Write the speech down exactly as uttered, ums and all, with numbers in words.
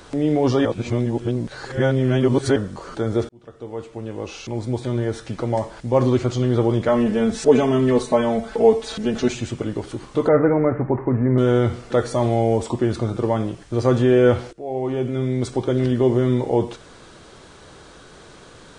Mimo, że ja ja nie miałem jak ten zespół traktować, ponieważ no, wzmocniony jest kilkoma bardzo doświadczonymi zawodnikami, więc poziomem nie odstają od większości superligowców. Do każdego meczu podchodzimy tak samo skupieni, skoncentrowani. W zasadzie po jednym spotkaniu ligowym od